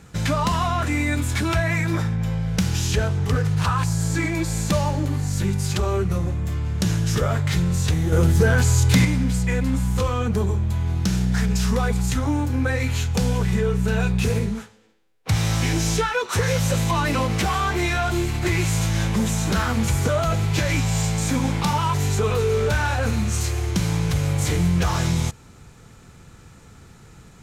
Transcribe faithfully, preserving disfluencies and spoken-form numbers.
Guardians claim, shepherd passing souls eternal. Dragons hear their schemes infernal, contrive to make or hear their game. In shadow creeps the final guardian beast, who slams the gates to afterlands. Tonight